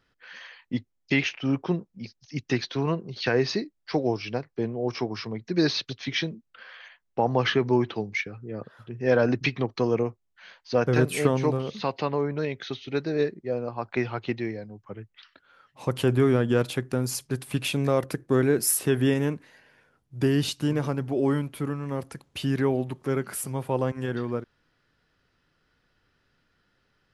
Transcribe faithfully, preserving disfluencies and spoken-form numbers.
It Takes Two'nun It It Takes Two'nun hikayesi çok orijinal. Benim o çok hoşuma gitti. Bir de Split Fiction bambaşka bir boyut olmuş ya. Ya herhalde pik noktaları o. Zaten Evet, şu en çok anda satan oyunu en kısa sürede ve yani hak, hak ediyor yani o parayı. hak ediyor ya, gerçekten Split Fiction'da artık böyle seviyenin değiştiğini, Hı. hani bu oyun türünün artık piri oldukları kısma falan geliyorlar.